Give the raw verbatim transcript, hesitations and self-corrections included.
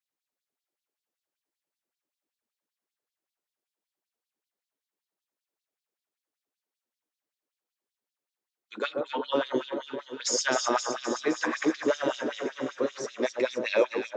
بجد والله. بس على اللي أنت حكيته ده، يعني كويس، هناك جامدة أوي.